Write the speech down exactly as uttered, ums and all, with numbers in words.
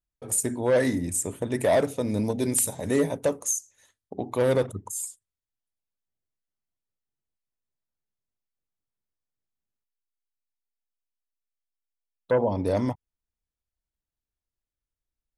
بس كويس، وخليك عارفة إن المدن الساحلية طقس والقاهرة طقس. طبعا دي أهم.